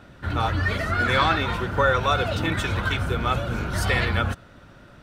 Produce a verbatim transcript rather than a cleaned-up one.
Uh, and the awnings require a lot of tension to keep them up and standing up.